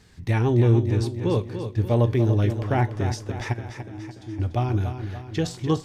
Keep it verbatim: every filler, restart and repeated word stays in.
Download this book, Developing a Life Practice, The Path to Nibbana. Just look